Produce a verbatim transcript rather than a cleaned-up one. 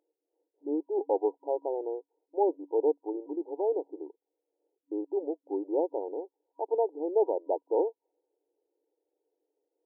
এইটো অৱস্থাৰ কাৰণে মই বিপদত পৰিম বুলি ভবাই নাছিলো। এইটো মোক কৈ দিয়াৰ কাৰণে আপোনাক ধন্যবাদ ডাক্তৰ।